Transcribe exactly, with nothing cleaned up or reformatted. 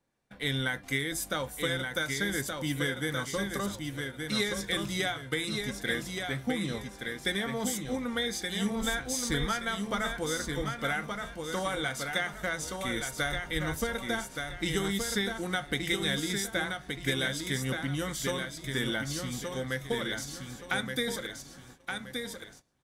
en la que esta oferta que se despide de nosotros y es el día veintitrés de junio. Tenemos un mes y una semana para poder comprar todas las cajas que están en oferta y yo hice una pequeña lista de las que en mi opinión son de las cinco mejores. Antes, antes